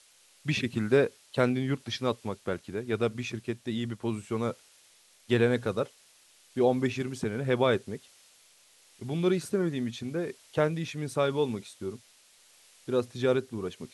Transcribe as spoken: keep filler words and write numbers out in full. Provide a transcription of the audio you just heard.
bir şekilde kendini yurt dışına atmak belki de ya da bir şirkette iyi bir pozisyona gelene kadar bir on beş yirmi seneni heba etmek. Bunları istemediğim için de kendi işimin sahibi olmak istiyorum. Biraz ticaretle uğraşmak